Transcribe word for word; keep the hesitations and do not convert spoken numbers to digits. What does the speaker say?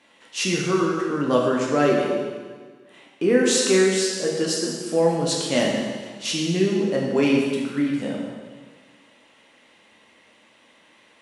She heard her lover's writing. Ere scarce a distant form was ken, she knew and waved to greet him.